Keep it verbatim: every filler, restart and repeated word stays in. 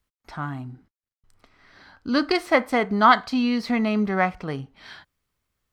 time. Lucas had said not to use her name directly.